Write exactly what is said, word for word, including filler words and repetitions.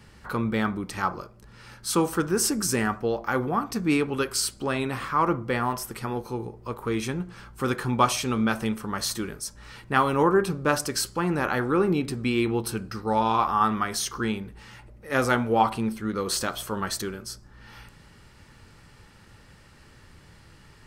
bamboo tablet. So for this example, I want to be able to explain how to balance the chemical equation for the combustion of methane for my students. Now, in order to best explain that, I really need to be able to draw on my screen as I'm walking through those steps for my students.